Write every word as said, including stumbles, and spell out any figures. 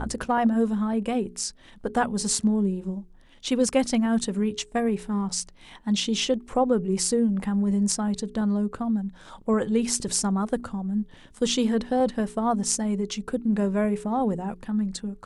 had to climb over high gates, but that was a small evil. She was getting out of reach very fast, and she should probably soon come within sight of Dunlow Common, or at least of some other common, for she had heard her father say that you couldn't go very far without coming to a